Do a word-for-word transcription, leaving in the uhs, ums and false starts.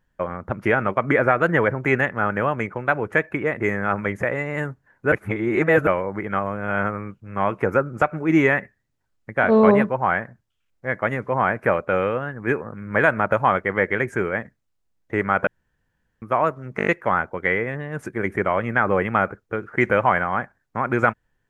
Ờ, thậm chí là nó còn bịa ra rất nhiều cái thông tin ấy, mà nếu mà mình không double check kỹ ấy thì ờ, mình sẽ rất nghĩ bây giờ bị nó ờ, nó kiểu rất dắp mũi đi ấy. Với cả có nhiều Ừ. câu hỏi ấy. Với cả có nhiều câu hỏi ấy, kiểu tớ ví dụ mấy lần mà tớ hỏi cái về cái lịch sử ấy thì mà tớ rõ cái kết quả của cái sự cái lịch sử đó như nào rồi, nhưng mà tớ, khi tớ hỏi nó ấy nó đưa ra